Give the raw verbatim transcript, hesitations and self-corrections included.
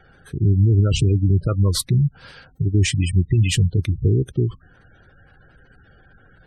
My w naszym regionie tarnowskim zgłosiliśmy pięćdziesiąt takich projektów.